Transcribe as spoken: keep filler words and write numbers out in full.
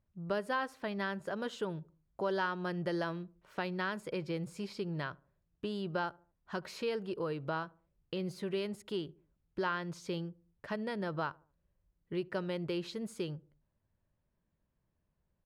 Bajaj finance ꯑꯃꯁꯨꯡ Cholamandalam finance ꯑꯦꯖꯦꯟꯁꯤꯁꯤꯡꯅ ꯄꯤꯕ ꯍꯛꯁꯦꯜꯒꯤ ꯑꯣꯏꯕ ꯏꯟꯁꯨꯔꯦꯟꯁꯀꯤ ꯄ꯭ꯂꯥꯟꯁꯤꯡ ꯈꯟꯅꯅꯕ ꯔꯤꯀꯃꯦꯟꯗꯦꯁꯟꯁꯤꯡ